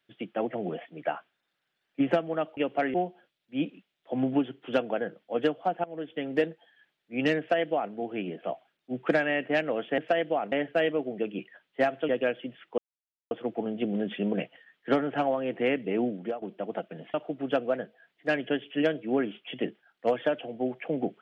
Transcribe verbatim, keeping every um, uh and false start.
수 있다고 경고했습니다. 비사문학 여파를 두고 미 법무부 부장관은 어제 화상으로 진행된 유엔 사이버 안보 회의에서 우크라이나에 대한 러시아의 사이버 안보 사이버 공격이 제한적 이야기할 수 있을 것으로 보는지 묻는 질문에 그런 상황에 대해 매우 우려하고 있다고 답변했습니다. 후 부장관은 지난 이천십칠 년 유월 이십칠일 러시아 정보 총국